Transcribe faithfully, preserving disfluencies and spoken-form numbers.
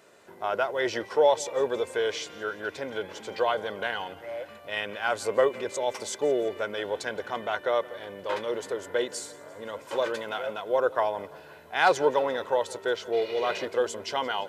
Uh, that way, as you cross over the fish, you're, you're tending to, to drive them down. And as the boat gets off the school, then they will tend to come back up, and they'll notice those baits, you know, fluttering in that, in that water column. As we're going across the fish, we'll, we'll actually throw some chum out